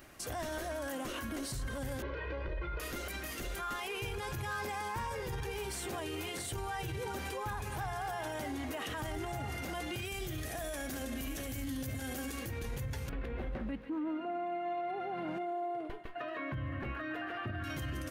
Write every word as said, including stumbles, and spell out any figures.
جرح بشغل عينك على قلبي شوي شوي وتوقع قلبي حنون ما بيلقى ما بيلقى بتموت